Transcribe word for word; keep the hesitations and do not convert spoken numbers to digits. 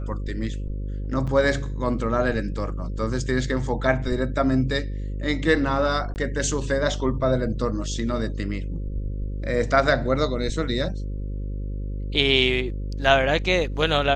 por ti mismo. No puedes controlar el entorno. Entonces tienes que enfocarte directamente en que nada que te suceda es culpa del entorno, sino de ti mismo. ¿Estás de acuerdo con eso, Elías? Y la verdad que, bueno, la